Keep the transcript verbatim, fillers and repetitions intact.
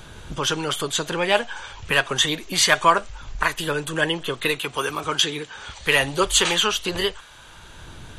posem-nos tots a treballar per aconseguir aquest acord pràcticament unànim que crec que podem aconseguir per en dotze mesos tindre